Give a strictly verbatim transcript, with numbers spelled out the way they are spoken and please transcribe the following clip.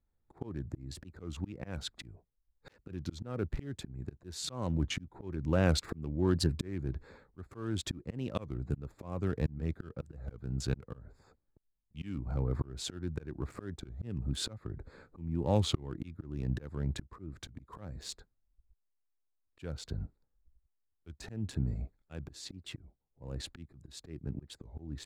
quoted these because we asked you. But it does not appear to me that this psalm which you quoted last from the words of David refers to any other than the Father and Maker of the heavens and earth. You, however, asserted that it referred to him who suffered, whom you also are eagerly endeavoring to prove to be Christ. Justin, attend to me, I beseech you, while I speak of the statement which the Holy